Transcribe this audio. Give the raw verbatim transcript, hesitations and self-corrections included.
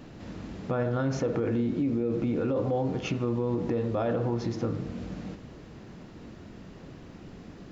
By line separately, it will be a lot more achievable than by the whole system.